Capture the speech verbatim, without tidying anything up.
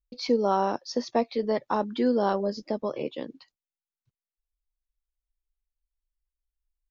Ayatullah suspected that Abdullah was a double agent.